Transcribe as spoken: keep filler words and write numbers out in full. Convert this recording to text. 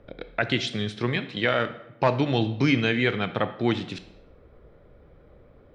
отечественный инструмент. Я подумал бы, наверное, про Positive